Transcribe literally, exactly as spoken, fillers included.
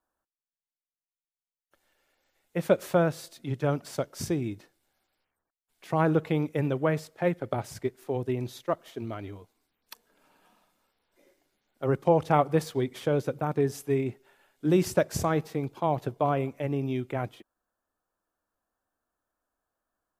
If at first you don't succeed, try looking in the waste paper basket for the instruction manual. A report out this week shows that that is the least exciting part of buying any new gadget.